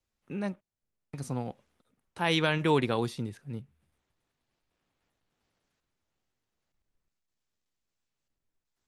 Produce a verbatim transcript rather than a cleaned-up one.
なんか、なんかその、台湾料理が美味しいんですかね。